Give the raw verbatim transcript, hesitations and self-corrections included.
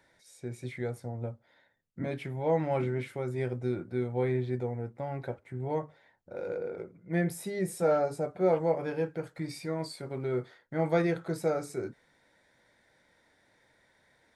ces situations-là. Mais tu vois, moi, je vais choisir de, de voyager dans le temps, car tu vois, euh, même si ça, ça peut avoir des répercussions sur le... Mais on va dire que ça,